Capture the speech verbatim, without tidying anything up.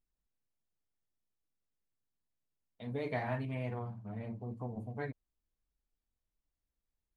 Em vẽ cả anime thôi mà em không không có phong cách.